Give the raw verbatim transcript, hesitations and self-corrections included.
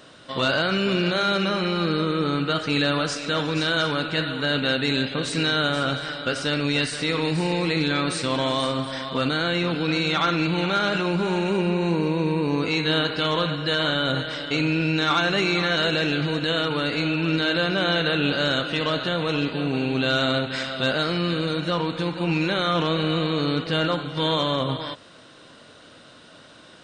وأما من بخل واستغنى وكذب بالحسنى فسنيسره للعسرى وما يغني عنه ماله إذا تردى إن علينا للهدى وإن لنا للآخرة والأولى فأنذرتكم نارا تلظى